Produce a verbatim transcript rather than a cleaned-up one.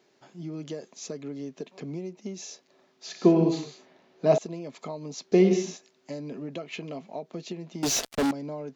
You will get segregated communities, schools, lessening of common space, and reduction of opportunities for minorities.